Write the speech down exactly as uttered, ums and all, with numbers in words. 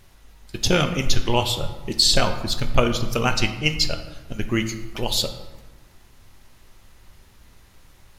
The term interglossa itself is composed of the Latin inter and the Greek glossa.